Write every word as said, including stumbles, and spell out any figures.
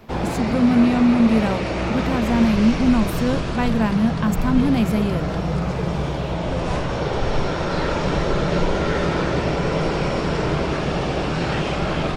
सुब्रमण्यम मन्दिराव गोथार जानायनि उनावसो बायग्रानो आस्थाम होनाय जायो।